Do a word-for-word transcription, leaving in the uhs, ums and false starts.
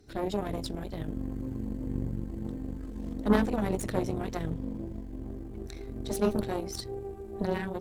Close your eyelids and right down. And now that your eyelids are closing right down, just leave them closed and allow